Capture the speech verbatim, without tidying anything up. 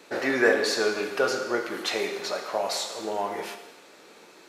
I do that is so that it doesn't rip your tape as I cross along. If